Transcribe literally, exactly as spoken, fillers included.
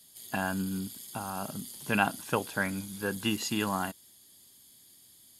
and uh, they're not filtering the D C line.